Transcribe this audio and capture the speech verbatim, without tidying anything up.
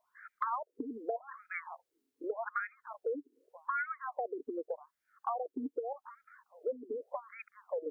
اور مہربانی کر کے اور اپنی